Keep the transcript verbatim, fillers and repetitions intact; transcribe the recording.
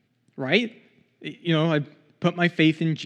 right? You know, I put my faith in